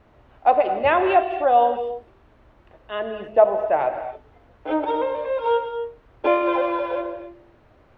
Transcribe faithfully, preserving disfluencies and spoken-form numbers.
Okay, now we have trills on these double stabs.